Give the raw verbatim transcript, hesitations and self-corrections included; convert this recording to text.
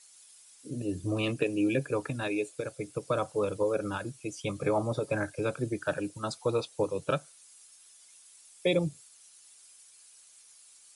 Es muy entendible, creo que nadie es perfecto para poder gobernar y que siempre vamos a tener que sacrificar algunas cosas por otras, pero